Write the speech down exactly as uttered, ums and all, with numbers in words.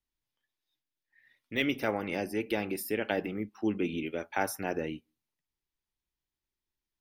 نمی توانی از یک گنگستر قدیمی پول بگیری و پس ندهی.